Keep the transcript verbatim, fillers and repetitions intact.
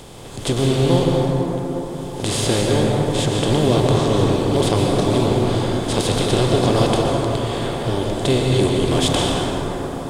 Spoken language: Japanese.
自分の実際の仕事のワークフローの参考にもさせていただこうかなと思って読みました。